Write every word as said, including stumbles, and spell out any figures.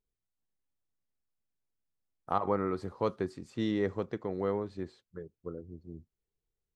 Ah, bueno, los ejotes, sí, sí, ejote con huevos y es, ve, por así, sí.